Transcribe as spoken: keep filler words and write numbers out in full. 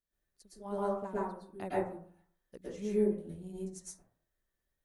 to wildflowers everywhere, luxuriantly in its